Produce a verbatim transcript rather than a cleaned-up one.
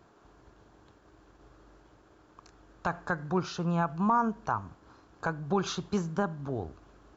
так как больше не обман там как больше пиздабол